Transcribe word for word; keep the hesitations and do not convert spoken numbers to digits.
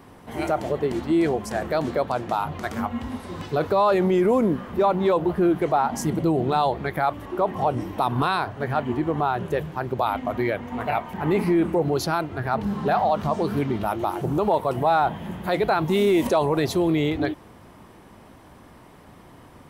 จากปกติอยู่ที่ หกแสนเก้าหมื่นเก้าพัน บาทนะครับแล้วก็ยังมีรุ่นยอดนิยมก็คือกระบะสี่ประตูของเรานะครับก็ผ่อนต่ำมากนะครับอยู่ที่ประมาณ เจ็ดพัน กว่าบาทต่อเดือนนะครับอันนี้คือโปรโมชั่นนะครับและออนท็อปก็คือหนึ่งล้านบาทผมต้องบอกก่อนว่าใครก็ตามที่จองรถในช่วงนี้นะ